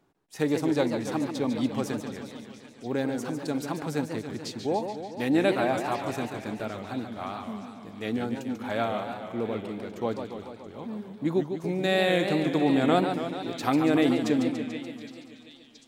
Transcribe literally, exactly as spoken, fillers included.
세계 성장률이 삼 점 이 퍼센트예요. 올해는 삼 점 삼 퍼센트에 그치고 내년에 가야 사 퍼센트가 된다라고 하니까 내년쯤 가야 글로벌 경기가 좋아질 것 같고요. 미국 국내 경기도 보면은 작년에 이 점